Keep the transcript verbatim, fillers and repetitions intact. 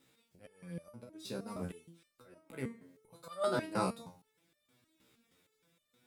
えー、アンダルシアなまりがやっぱりわからないなと